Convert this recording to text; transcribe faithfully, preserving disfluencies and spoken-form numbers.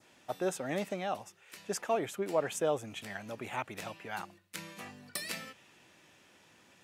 about this or anything else, just call your Sweetwater sales engineer and they'll be happy to help you out.